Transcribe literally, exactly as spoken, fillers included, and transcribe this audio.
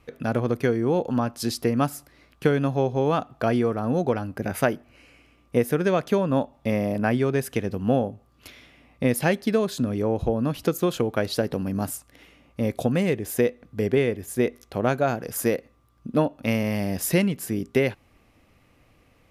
なるほど共有をお待ちしています。共有の方法は概要欄をご覧ください。えー、それでは今日の、えー、内容ですけれども、えー、再起動詞の用法の一つを紹介したいと思います。えー、コメールセ、ベベールセ、トラガールセの、えー、セについて